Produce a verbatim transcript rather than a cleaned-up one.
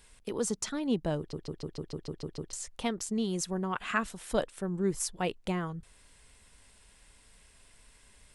It was a tiny boat. Kemp's knees were not half a foot from Ruth's white gown.